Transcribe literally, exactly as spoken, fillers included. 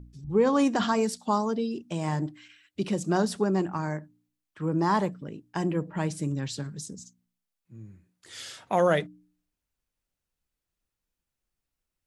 really the highest quality, and because most women are dramatically underpricing their services. Mm. All right.